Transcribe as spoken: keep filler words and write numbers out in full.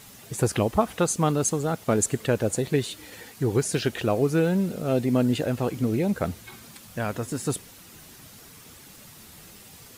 Ist das glaubhaft, dass man das so sagt? Weil es gibt ja tatsächlich juristische Klauseln, äh, die man nicht einfach ignorieren kann. Ja, das ist das